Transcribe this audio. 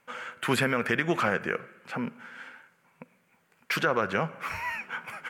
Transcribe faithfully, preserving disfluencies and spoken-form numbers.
두세 명 데리고 가야 돼요. 참 추잡하죠?